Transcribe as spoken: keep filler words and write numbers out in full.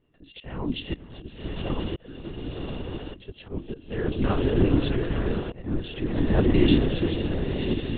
to challenge it, to tell it, to tell that there's not an answer, and the student navigation system